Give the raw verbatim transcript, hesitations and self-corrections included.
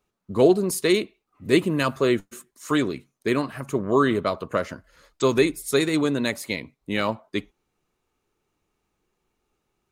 Golden State, they can now play f- freely. They don't have to worry about the pressure. So they say they win the next game. You know, they